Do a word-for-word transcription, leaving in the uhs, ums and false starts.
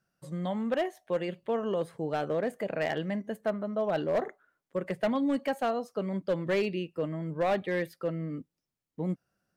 nombres, por ir por los jugadores que realmente están dando valor, porque estamos muy casados con un Tom Brady, con un Rodgers, con un